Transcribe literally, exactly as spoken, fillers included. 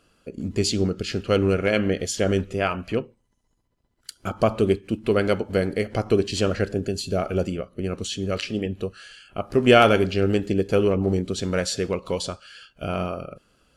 intesi come percentuale dell'U R M, estremamente ampio, a patto che tutto venga, venga a patto che ci sia una certa intensità relativa, quindi una possibilità di alcenimento appropriata, che generalmente in letteratura al momento sembra essere qualcosa uh,